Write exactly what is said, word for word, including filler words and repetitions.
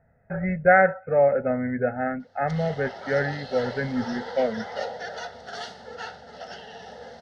بعضی درس را ادامه می‌دهند اما بسیاری وارد نیروی کار می‌شوند.